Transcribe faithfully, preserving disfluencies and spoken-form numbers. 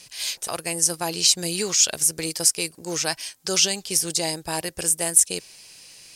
Organizowaliśmy już w Zbylitowskiej Górze dożynki z udziałem pary prezydenckiej.